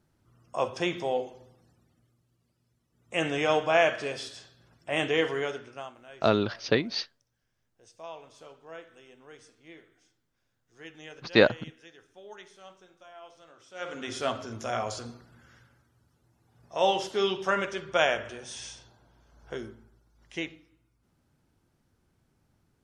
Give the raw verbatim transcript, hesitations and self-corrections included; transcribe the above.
of people in the old Baptist and every other denomination الخسيس has fallen so greatly in recent years. Reading the other day, it was either forty something thousand or seventy something thousand old school primitive Baptists who keep